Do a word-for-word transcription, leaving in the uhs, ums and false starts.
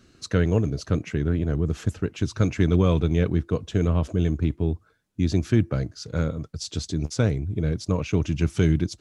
what's going on in this country. You know, we're the fifth richest country in the world, and yet we've got two and a half million people using food banks. Uh, it's just insane. You know, it's not a shortage of food. It's